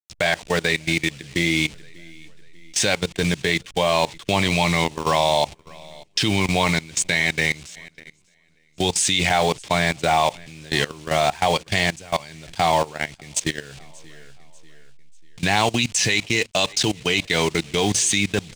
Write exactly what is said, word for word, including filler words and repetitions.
back where they needed to be. Seventh in the Big twelve, twenty-one overall, two and one in the standings. We'll see how it plans out, in the, or uh, how it pans out in the power rankings here. Now we take it up to Waco to go see the